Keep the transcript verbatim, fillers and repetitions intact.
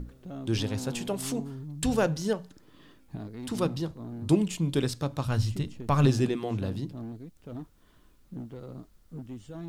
de gérer ça, tu t'en fous. Tout va bien. Tout va bien. Donc tu ne te laisses pas parasiter par les éléments de la vie.